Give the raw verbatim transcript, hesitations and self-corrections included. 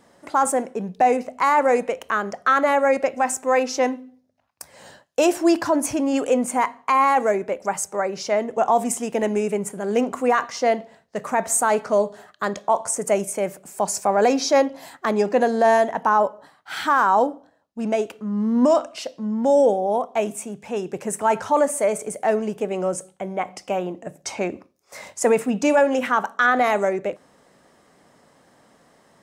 plasm in both aerobic and anaerobic respiration. If we continue into aerobic respiration, we're obviously going to move into the link reaction, the Krebs cycle, and oxidative phosphorylation. And you're going to learn about how we make much more A T P, because glycolysis is only giving us a net gain of two. So if we do only have anaerobic